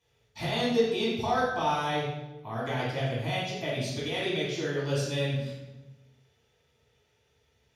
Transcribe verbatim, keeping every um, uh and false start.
Penned in part by our guy Kevin Hench, Eddie Spaghetti. Make sure you're listening.